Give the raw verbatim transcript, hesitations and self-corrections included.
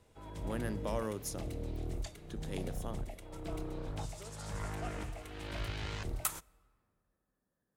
Went and borrowed some to pay the fine.